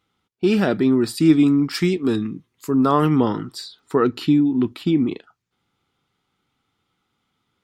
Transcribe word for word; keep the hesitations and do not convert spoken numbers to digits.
He had been receiving treatment for nine months for acute leukemia.